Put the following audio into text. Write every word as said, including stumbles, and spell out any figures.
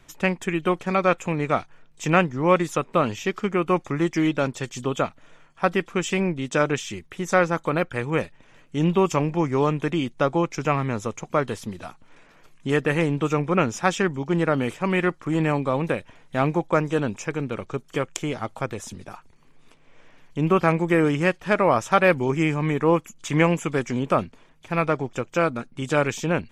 스탱트리도 캐나다 총리가 지난 유월 있었던 시크교도 분리주의 단체 지도자 하디프 싱 니자르 씨 피살 사건의 배후에 인도 정부 요원들이 있다고 주장하면서 촉발됐습니다. 이에 대해 인도 정부는 사실 무근이라며 혐의를 부인해온 가운데 양국 관계는 최근 들어 급격히 악화됐습니다. 인도 당국에 의해 테러와 살해 모의 혐의로 지명수배 중이던 캐나다 국적자 니자르 씨는